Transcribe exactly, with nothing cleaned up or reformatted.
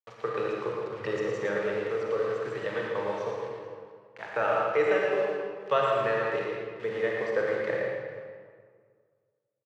porque les considero México, por eso es que se llama el famoso cazado. Es algo fascinante venir a Costa Rica